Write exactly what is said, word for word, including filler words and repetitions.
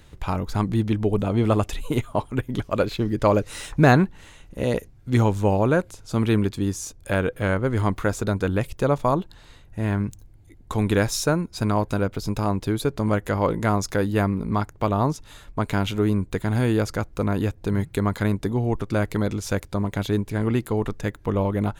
Per också. Han, vi vill båda, vi vill alla tre ha det glada tjugotalet. Men eh, vi har valet som rimligtvis är över. Vi har en president-elect i alla fall. Eh, kongressen, senaten, representanthuset, de verkar ha ganska jämn maktbalans. Man kanske då inte kan höja skatterna jättemycket. Man kan inte gå hårt åt läkemedelssektorn. Man kanske inte kan gå lika hårt åt techbolagen.